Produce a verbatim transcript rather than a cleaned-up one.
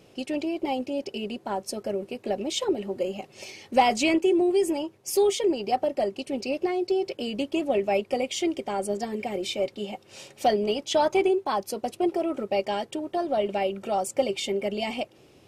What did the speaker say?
कि अट्ठाईस सौ अट्ठानवे एडी पाँच सौ करोड़ के क्लब में शामिल हो गई है। वैजयंती मूवीज ने सोशल मीडिया पर कल की अट्ठाईस सौ अट्ठानवे एडी के वर्ल्ड वाइड कलेक्शन की ताजा जानकारी शेयर की है। फिल्म ने चौथे दिन पाँच सौ पचपन करोड़ रुपए का total world wide gross collection कर लिया है।